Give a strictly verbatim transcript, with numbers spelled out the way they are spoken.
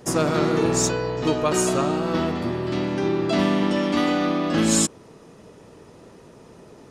do passado.